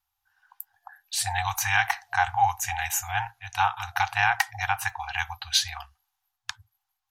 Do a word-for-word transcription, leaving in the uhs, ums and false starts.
Zinegotziak kargu utzi nahi zuen eta alkateak geratzeko erregutu zion.